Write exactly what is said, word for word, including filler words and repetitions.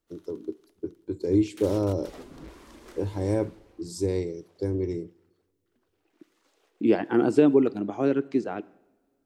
انت بت بت بتعيش بقى الحياة ازاي؟ يعني بتعمل ايه؟ يعني انا زي ما بقول لك، انا بحاول اركز على